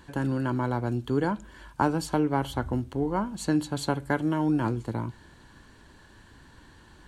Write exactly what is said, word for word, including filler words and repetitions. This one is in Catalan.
en una mala aventura, ha de salvar-se com puga sense cercar-ne una altra.